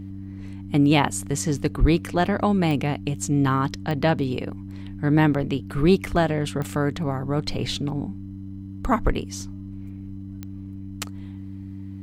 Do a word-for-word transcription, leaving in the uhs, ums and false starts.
And yes, this is the Greek letter omega. It's not a W. Remember, the Greek letters refer to our rotational properties.